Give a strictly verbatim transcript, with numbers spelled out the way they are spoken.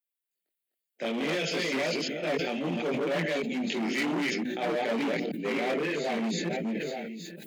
També associats amb un complex intrusiu alcalí, de vegades amb